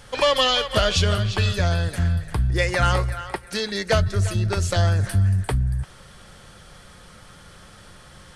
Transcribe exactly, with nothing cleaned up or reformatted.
My passion behind, yeah, yeah, till you got to see the sign.